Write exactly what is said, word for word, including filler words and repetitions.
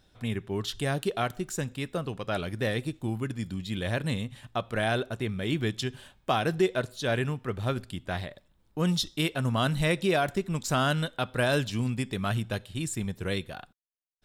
ਆਪਣੀ ਰਿਪੋਰਟ 'ਚ ਕਿਹਾ ਕਿ ਆਰਥਿਕ ਸੰਕੇਤਾਂ ਤੋਂ ਪਤਾ ਲੱਗਦਾ ਹੈ ਕਿ ਕੋਵਿਡ ਦੀ ਦੂਜੀ ਲਹਿਰ ਨੇ ਅਪ੍ਰੈਲ ਅਤੇ ਮਈ ਵਿੱਚ ਭਾਰਤ ਦੇ ਅਰਥਚਾਰੇ ਨੂੰ ਪ੍ਰਭਾਵਿਤ ਕੀਤਾ ਹੈ। ਉਂਝ ਇਹ ਅਨੁਮਾਨ ਹੈ ਕਿ ਆਰਥਿਕ ਨੁਕਸਾਨ ਅਪ੍ਰੈਲ ਜੂਨ ਦੀ ਤਿਮਾਹੀ ਤੱਕ ਹੀ ਸੀਮਿਤ ਰਹੇਗਾ।